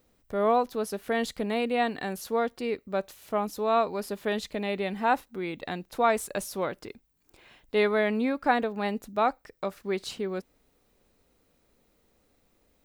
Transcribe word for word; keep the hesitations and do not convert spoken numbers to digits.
Perrault was a French-Canadian and swarthy, but François was a French-Canadian half-breed and twice as swarthy. They were a new kind of went buck, of which he was